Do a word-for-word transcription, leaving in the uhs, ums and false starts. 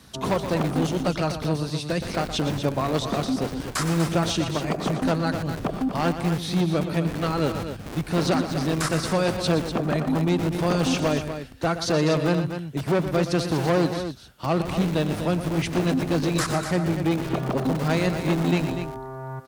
Gott, dein Niveau runterklassen, dass ich gleich klatsche, wenn ich auf alles raste. Nur eine Flasche, ich mach Action mit Kanaken. Halt kein Ziel, wir haben keine Gnade. Die Kasachen, sie nehmen das Feuerzeug, um ein Komet mit Feuerschweif. Daxa, ja wenn, ich rap, weiß, dass du heulst. Harlequin, deine Freund für mich springen, Dicker, sing, ich trag kein Bling Bling. Und komm, High-End wie ein Link.